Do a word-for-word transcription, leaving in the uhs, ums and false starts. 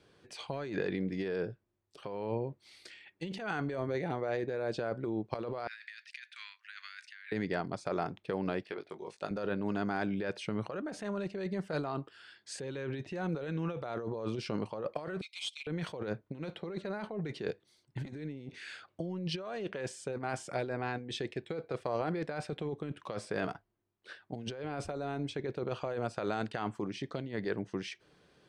تایی داریم دیگه. خب این که من بیام بگم وحید رجبلوب حالا با ادبیاتی که تو روایت کردی میگم مثلا که اونایی که به تو گفتن داره نون معلولیتشو میخوره، مثلا اینونه که بگیم فلان سلبریتی هم داره نون بر و بازوشو میخوره. آره داداش داره میخوره، نون تو رو که نخورده که. میدونی اونجای قصه مسئله من میشه که تو اتفاقا بیای دست تو بکنی تو کاسه من. اونجای مسئله من میشه که تو بخوای مثلا کم فروشی کنی یا گرون فروشی.